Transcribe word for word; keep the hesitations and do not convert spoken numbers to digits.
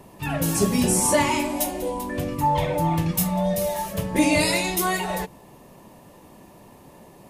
to be sad, be angry.